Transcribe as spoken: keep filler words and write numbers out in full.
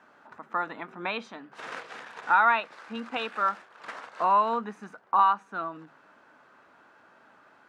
for further information. All right, pink paper. Oh, this is awesome.